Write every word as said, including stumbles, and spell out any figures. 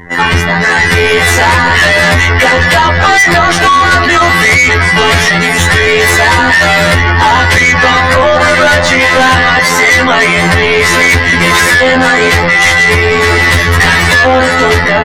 Все мои мечты, в которых только